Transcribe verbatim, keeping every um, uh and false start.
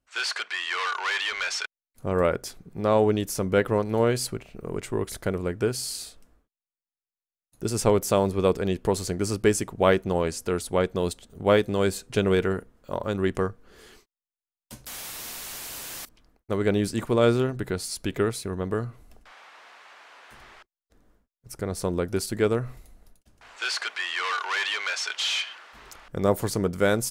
This could be your radio message. Alright, now we need some background noise, which, which works kind of like this. This is how it sounds without any processing. This is basic white noise. There's white noise, white noise generator uh, in Reaper. Now we're gonna use equalizer because speakers, you remember. It's gonna sound like this together. This could be your radio message. And now for some advanced